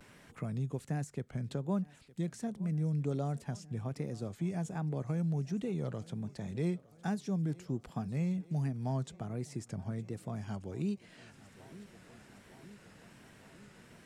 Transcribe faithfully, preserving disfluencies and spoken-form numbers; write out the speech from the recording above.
اوکراینی گفته است که پنتاگون صد میلیون دلار تسلیحات اضافی از انبارهای موجود ایالات متحده از جمله توپخانه، مهمات برای سیستم‌های دفاع هوایی